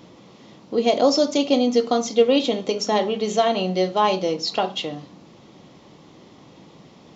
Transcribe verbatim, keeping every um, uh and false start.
We had also taken into consideration things like redesigning the viaduct structure.